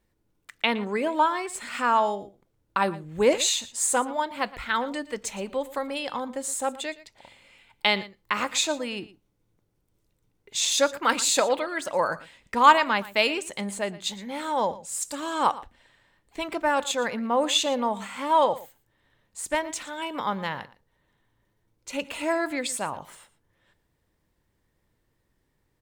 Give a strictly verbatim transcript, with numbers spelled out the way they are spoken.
and realize how I wish someone had pounded the table for me on this subject and actually shook my shoulders or got in my face and said, Janelle, stop. Think about your emotional health. Spend time on that. Take care of yourself.